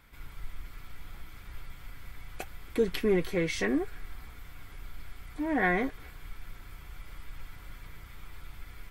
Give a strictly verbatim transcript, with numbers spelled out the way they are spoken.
Good communication. All right.